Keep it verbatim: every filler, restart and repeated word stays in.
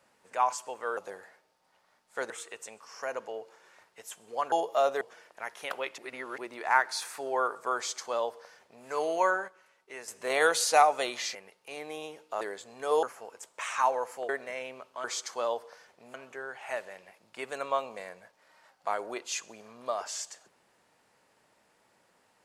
The gospel verse, further, it's incredible. It's wonderful. Other, and I can't wait to read with you Acts four, verse twelve. Nor is there salvation any other. There is no, it's powerful. Your name, verse twelve, under heaven, given among men, by which we must